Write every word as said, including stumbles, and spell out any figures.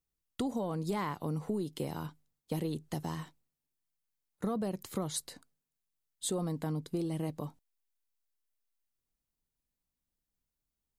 Tuhoon jää on huikeaa ja riittävää. Robert Frost, suomentanut Ville Repo.